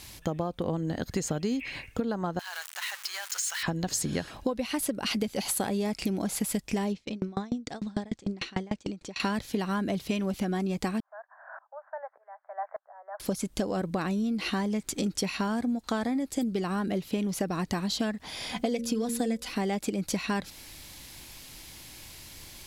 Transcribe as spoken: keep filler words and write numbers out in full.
تباطؤ اقتصادي كلما ظهرت تحديات الصحة النفسية. وبحسب أحدث إحصائيات لمؤسسة لايف إن مايند أظهرت أن حالات الانتحار في العام ألفين وثمانية عشر وصلت إلى ثلاثة آلاف وستة وأربعين حالة انتحار مقارنة بالعام ألفين وسبعة عشر التي وصلت حالات الانتحار